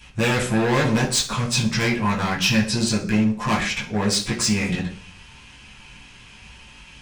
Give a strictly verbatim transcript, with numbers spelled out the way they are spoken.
Therefore, let's concentrate on our chances of being crushed or asphyxiated.